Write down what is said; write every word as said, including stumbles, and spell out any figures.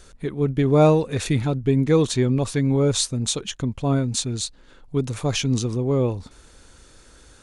It would be well if he had been guilty of nothing worse than such compliances with the fashions of the world.